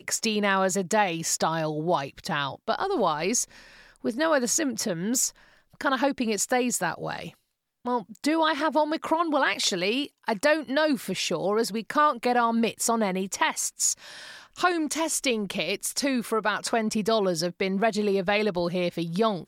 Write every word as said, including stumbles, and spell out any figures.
sixteen hours a day style wiped out. But otherwise, with no other symptoms, I'm kind of hoping it stays that way. Well, do I have Omicron? Well, actually, I don't know for sure, as we can't get our mitts on any tests. Home testing kits, two for about twenty dollars, have been readily available here for yonks